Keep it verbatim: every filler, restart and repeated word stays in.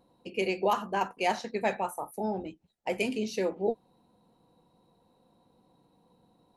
e querer guardar, porque acha que vai passar fome, aí tem que encher o bolso.